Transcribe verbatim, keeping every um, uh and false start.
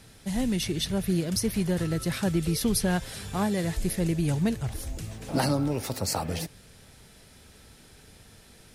هامش إشرافه أمس في دار الاتحاد بسوسة على الاحتفال بيوم الأرض. نحن نمر فترة صعبة جدا.